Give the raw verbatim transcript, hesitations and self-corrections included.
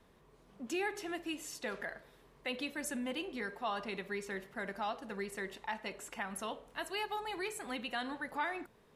Dear Timothy Stoker, thank you for submitting your qualitative research protocol to the Research Ethics Council, as we have only recently begun requiring